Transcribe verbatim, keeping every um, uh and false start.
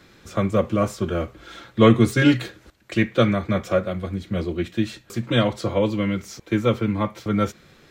Hansaplast oder Leukosilk klebt dann nach einer Zeit einfach nicht mehr so richtig. Das sieht man ja auch zu Hause, wenn man jetzt Tesafilm hat, wenn das